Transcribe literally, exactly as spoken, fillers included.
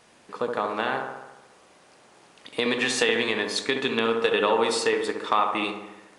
Click on that. Image is saving, and it's good to note that it always saves a copy